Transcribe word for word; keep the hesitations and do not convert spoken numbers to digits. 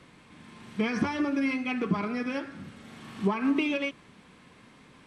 വ്യവസായ മന്ത്രിയും കണ്ട് പറഞ്ഞത് വണ്ടികളിൽ